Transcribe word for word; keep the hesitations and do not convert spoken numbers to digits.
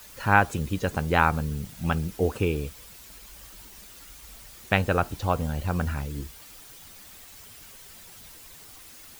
ถ้าสิ่งที่จะสัญญามันมันโอเคแป้งจะรับผิดชอบยังไงถ้ามันหาย